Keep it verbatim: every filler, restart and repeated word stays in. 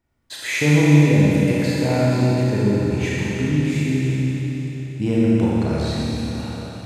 Z všeho mírem v extázi, kterou když popíši, jen pokazím.